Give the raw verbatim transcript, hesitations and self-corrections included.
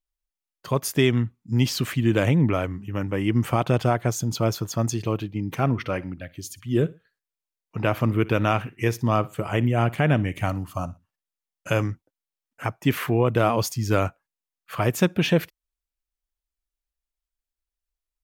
trotzdem nicht so viele da hängen bleiben. Ich meine, bei jedem Vatertag hast du in Zweifelsfall zwanzig Leute, die in den Kanu steigen mit einer Kiste Bier. Und davon wird danach erstmal für ein Jahr keiner mehr Kanu fahren. Ähm, habt ihr vor, da aus dieser Freizeitbeschäftigung